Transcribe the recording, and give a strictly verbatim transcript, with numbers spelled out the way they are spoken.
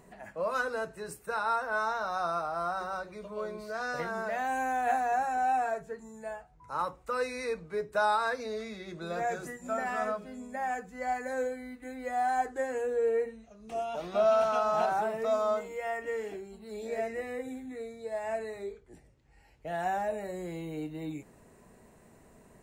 ولا تستعجب والناس الناس عالطيب بتعيب لا تستغرب الناس يا ليل يا ليل الله الله سلطان يا ليل يا ليل يا ليل يا ليل